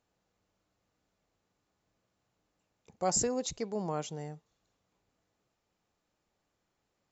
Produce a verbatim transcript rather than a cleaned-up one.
посылочки бумажные